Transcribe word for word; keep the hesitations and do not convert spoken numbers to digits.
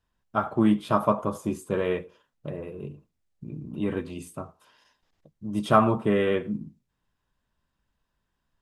a cui ci ha fatto assistere eh, il regista. Diciamo che